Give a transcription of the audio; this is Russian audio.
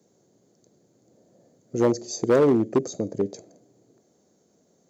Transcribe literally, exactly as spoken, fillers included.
женский сериал ютуб смотреть